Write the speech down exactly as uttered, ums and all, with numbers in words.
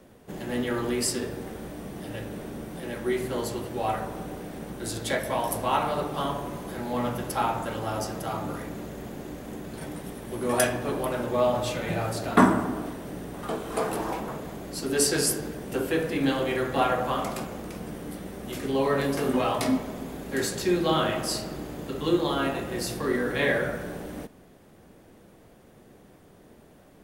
and then you release it, and it, and it refills with water. There's a check valve at the bottom of the pump and one at the top that allows it to operate. We'll go ahead and put one in the well and show you how it's done. So this is the fifty millimeter bladder pump. You can lower it into the well. There's two lines. The blue line is for your air,